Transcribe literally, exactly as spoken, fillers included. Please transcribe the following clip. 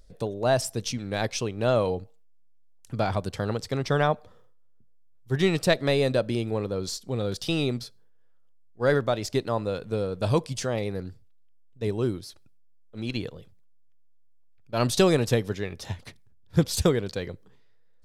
the less that you actually know about how the tournament's going to turn out, Virginia Tech may end up being one of those one of those teams where everybody's getting on the the the Hokie train and they lose immediately. But I'm still going to take Virginia Tech. I'm still going to take them.